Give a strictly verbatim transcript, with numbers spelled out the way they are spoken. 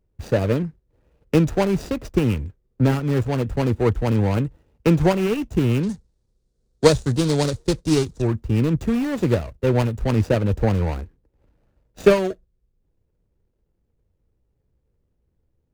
seven. In twenty sixteen, Mountaineers won at twenty-four twenty-one. In twenty eighteen, West Virginia won at fifty-eight fourteen. And two years ago, they won at twenty-seven to twenty-one. So